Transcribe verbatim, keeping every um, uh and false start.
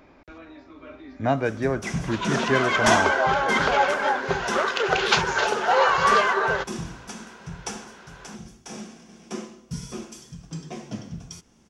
Надо делать, включить первый канал.